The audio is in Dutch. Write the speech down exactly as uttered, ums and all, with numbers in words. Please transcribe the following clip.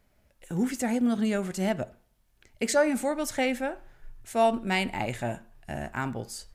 hoef je het daar helemaal nog niet over te hebben. Ik zal je een voorbeeld geven van mijn eigen uh, aanbod.